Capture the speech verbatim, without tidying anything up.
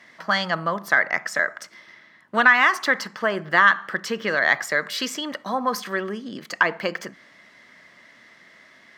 playing a Mozart excerpt. When I asked her to play that particular excerpt, she seemed almost relieved I picked